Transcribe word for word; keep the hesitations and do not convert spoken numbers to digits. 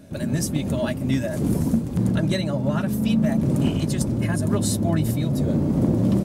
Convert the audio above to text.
But in this vehicle, I can do that. I'm getting a lot of feedback. It just has a real sporty feel to it.